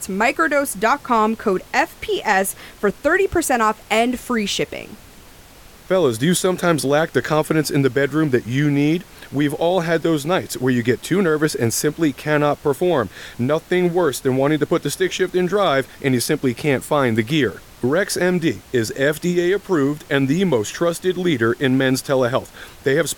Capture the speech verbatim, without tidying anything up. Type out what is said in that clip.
It's microdose dot com, code F P S for thirty percent off and free shipping. Fellas, do you sometimes lack the confidence in the bedroom that you need? We've all had those nights where you get too nervous and simply cannot perform. Nothing worse than wanting to put the stick shift in drive and you simply can't find the gear. RexMD is F D A approved and the most trusted leader in men's telehealth. They have